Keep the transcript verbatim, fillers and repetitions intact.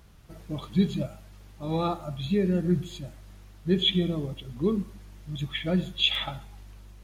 Уахӡыӡаа, ауаа абзиара рыдҵа, рыцәгьара уаҿагыл, узықәшәаз чҳа.